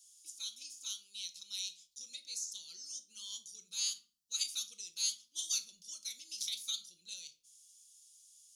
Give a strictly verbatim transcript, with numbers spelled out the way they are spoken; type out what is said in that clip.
ฟังให้ฟังเนี่ยทำไมคุณไม่ไปสอนลูกน้องคุณบ้างว่าให้ฟังคนอื่นบ้างเมื่อวานผมพูดไปไม่มีใครฟังผมเลย